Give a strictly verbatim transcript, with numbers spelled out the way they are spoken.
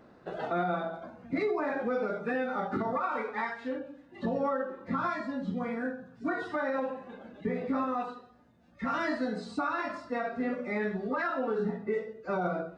Uh, he went with a, then a karate action toward Kaizen's wiener, which failed because Kaizen sidestepped him and leveled his, uh,